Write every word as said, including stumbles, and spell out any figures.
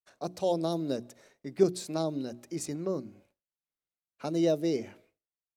Att ta namnet, Guds namnet i sin mun. Han är Javé.